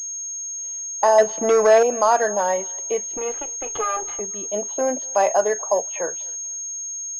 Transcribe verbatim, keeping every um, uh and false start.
As Niue modernized, its music began to be influenced by other cultures.